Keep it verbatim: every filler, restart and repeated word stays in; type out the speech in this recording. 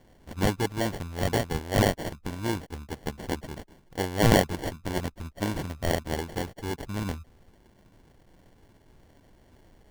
No good reason whatever why it should be used in different countries, or why there should be any confusion nowadays as to its meaning.